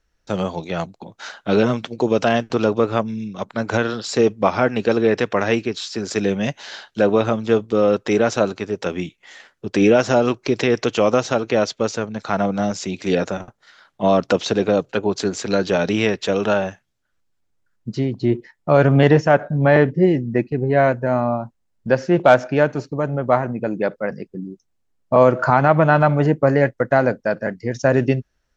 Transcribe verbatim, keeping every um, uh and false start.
समय हो गया हमको। अगर हम तुमको बताएं तो लगभग हम अपना घर से बाहर निकल गए थे पढ़ाई के सिलसिले में। लगभग हम जब तेरह साल के थे तभी। तो तेरह साल के थे तो चौदह साल के आसपास से हमने खाना बनाना सीख लिया था। और तब से लेकर अब तक वो सिलसिला जारी है, चल रहा है। जी जी। और मेरे साथ मैं भी देखिए भैया, द- दसवीं पास किया तो उसके बाद मैं बाहर निकल गया पढ़ने के लिए। और खाना बनाना मुझे पहले अटपटा लगता था, ढेर सारे दिन